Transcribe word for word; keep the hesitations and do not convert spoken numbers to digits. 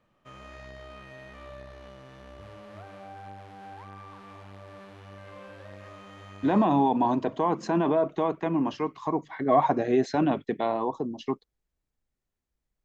لا، ما هو ما هو انت بتقعد سنه بقى، بتقعد تعمل مشروع التخرج في حاجه واحده، هي سنه بتبقى واخد مشروع.